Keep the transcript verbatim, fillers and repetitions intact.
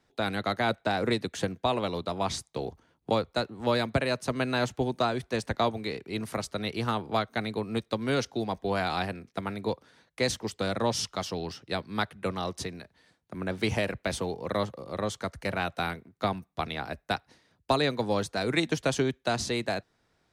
joka käyttää yrityksen palveluita vastuu. Voidaan periaatteessa mennä, jos puhutaan yhteistä kaupunki-infrasta, niin ihan vaikka niin kuin nyt on myös kuuma puheenaihe, tämä niin kuin keskustojen roskasuus ja McDonaldsin tämmöinen viherpesu, ros, roskat kerätään kampanja, että paljonko voi sitä yritystä syyttää siitä, että